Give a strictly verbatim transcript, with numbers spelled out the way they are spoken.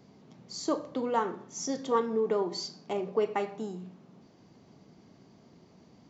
Soup Tulang Szechuan Noodles and Kueh PIE Tee